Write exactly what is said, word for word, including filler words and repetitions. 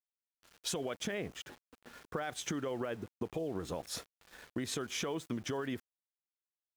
So what changed? Perhaps Trudeau read the poll results. Research shows the majority of